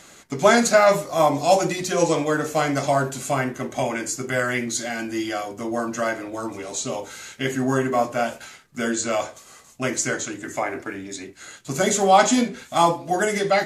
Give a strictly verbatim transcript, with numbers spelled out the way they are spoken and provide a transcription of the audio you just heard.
The plans have um, all the details on where to find the hard-to-find components, the bearings and the uh, the worm drive and worm wheel. So if you're worried about that, there's uh, links there so you can find it pretty easy. So thanks for watching. Uh, we're going to get back